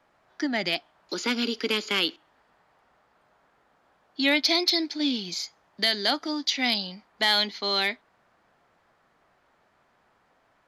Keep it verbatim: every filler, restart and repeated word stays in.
奥までお下がりください。Your attention please. The local train bound for